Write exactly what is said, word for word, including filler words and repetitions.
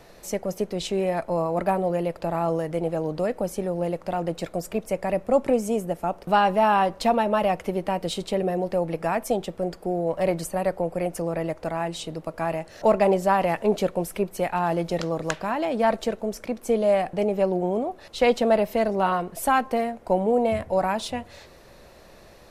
Se constituie și uh, organul electoral de nivelul doi, Consiliul Electoral de Circumscripție, care propriu-zis, de fapt, va avea cea mai mare activitate și cele mai multe obligații, începând cu înregistrarea concurenților electorali și după care organizarea în circumscripție a alegerilor locale, iar circumscripțiile de nivelul unu, și aici mă refer la sate, comune, orașe,